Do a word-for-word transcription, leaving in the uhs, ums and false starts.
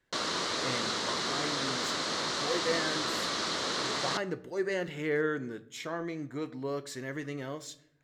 And behind these boy bands, behind the boy band hair and the charming good looks and everything else,